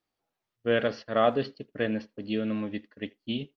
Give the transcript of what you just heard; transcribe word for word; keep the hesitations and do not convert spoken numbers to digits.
Вираз радості при несподіваному відкритті